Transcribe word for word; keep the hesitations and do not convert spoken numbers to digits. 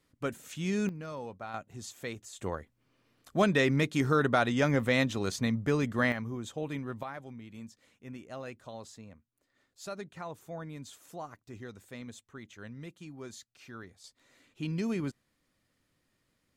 but few know about his faith story. One day, Mickey heard about a young evangelist named Billy Graham who was holding revival meetings in the L A Coliseum. Southern Californians flocked to hear the famous preacher, and Mickey was curious. He knew he was